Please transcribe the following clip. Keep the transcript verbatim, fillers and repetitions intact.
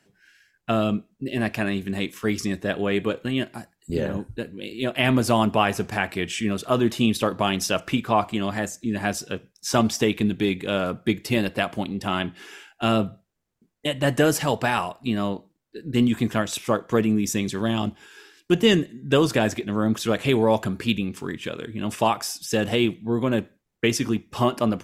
Um, and I kind of even hate phrasing it that way, but you know, I, yeah. you know, that, you know, Amazon buys a package, you know, other teams start buying stuff. Peacock, you know, has, you know, has a, some stake in the big, uh, Big Ten at that point in time. Uh, that, that does help out, you know, then you can start, start spreading these things around. But then those guys get in the room because they're like, hey, we're all competing for each other. You know, Fox said, hey, we're going to basically punt on the